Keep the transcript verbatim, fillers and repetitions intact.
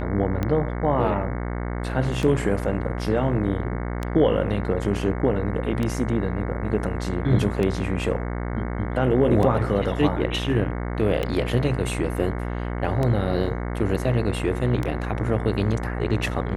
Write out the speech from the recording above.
我们的话，它是修学分的，只要你过了那个，就是过了那个 A B C D 的那个那个等级，嗯、你就可以继续修。嗯嗯。但如果你挂科的话，也是对，也是这个学分。然后呢，就是在这个学分里边，它不是会给你打一个成